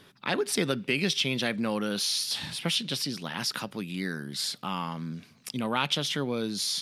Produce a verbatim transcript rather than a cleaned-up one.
I would say the biggest change I've noticed, especially just these last couple years, um, you know, Rochester was